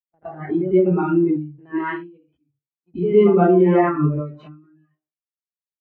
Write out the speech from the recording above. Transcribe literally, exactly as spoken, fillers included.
batara ide mba mmiri n'ahịa Eke. Ide mba mmiri ahụ dị ọcha